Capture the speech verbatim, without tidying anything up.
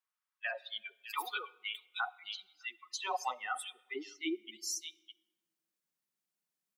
La ville de Tournai a utilisé plusieurs moyens sur P C et P C.